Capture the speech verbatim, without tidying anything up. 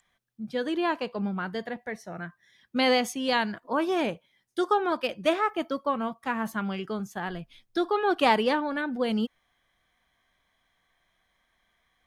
yo diría que como más de tres personas, me decían, oye, tú como que, deja que tú conozcas a Samuel González, tú como que harías una buenísima